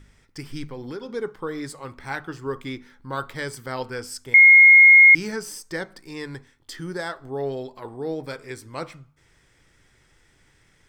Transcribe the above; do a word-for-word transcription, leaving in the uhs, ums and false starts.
to heap a little bit of praise on Packers rookie Marquez Valdes-Scantling. He has stepped in to that role, a role that is much